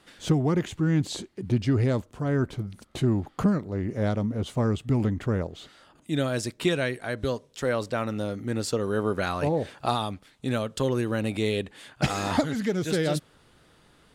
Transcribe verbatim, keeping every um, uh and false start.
So what experience did you have prior to to currently, Adam, as far as building trails? You know, as a kid, I, I built trails down in the Minnesota River Valley. Oh. Um, you know, totally renegade. Uh, I was going to say... Just,